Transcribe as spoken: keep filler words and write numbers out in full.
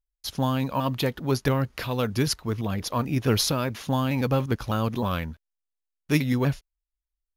flying object was dark-colored disk with lights on either side flying above the cloud line. The U F